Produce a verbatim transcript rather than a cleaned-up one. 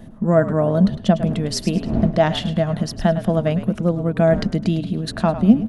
roared Roland, jumping to his feet and dashing down his pen full of ink with little regard to the deed he was copying.